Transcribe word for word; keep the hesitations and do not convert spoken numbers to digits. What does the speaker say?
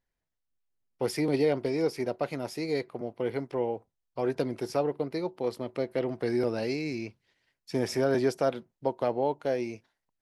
Pues sí, me llegan pedidos y la página sigue, como por ejemplo, ahorita mientras hablo contigo, pues me puede caer un pedido de ahí y sin necesidad de yo estar boca a boca y